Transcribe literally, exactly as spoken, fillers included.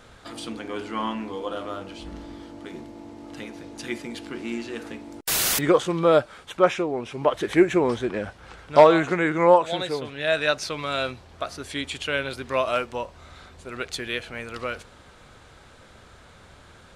if something goes wrong or whatever, and just take, take things pretty easy, I think. You got some uh, special ones, some Back to the Future ones, didn't you? No, oh, you was going to auction some? some? Yeah, they had some um, Back to the Future trainers they brought out, but they're a bit too dear for me. They're about